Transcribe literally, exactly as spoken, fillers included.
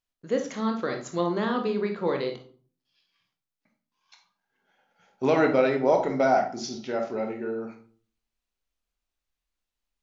This conference will now be recorded. Hello, everybody. Welcome back. This is Jeff Rediger.